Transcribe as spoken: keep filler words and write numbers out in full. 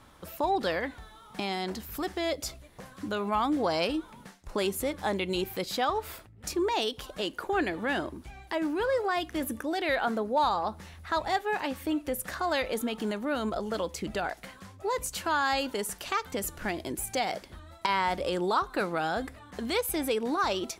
folder and flip it the wrong way. Place it underneath the shelf to make a corner room. I really like this glitter on the wall, however, I think this color is making the room a little too dark. Let's try this cactus print instead. Add a locker rug. This is a light